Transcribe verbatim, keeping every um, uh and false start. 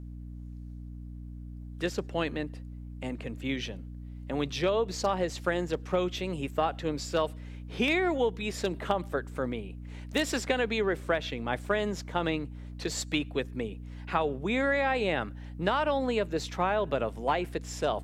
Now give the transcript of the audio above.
Disappointment and confusion. And when Job saw his friends approaching, he thought to himself, here will be some comfort for me. This is going to be refreshing. My friends coming to speak with me. How weary I am, not only of this trial, but of life itself.